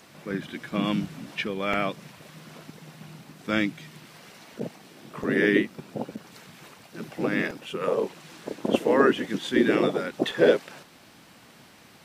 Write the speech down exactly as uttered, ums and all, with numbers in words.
place to come, chill out, think, create, and plan. So as far as you can see down at that tip,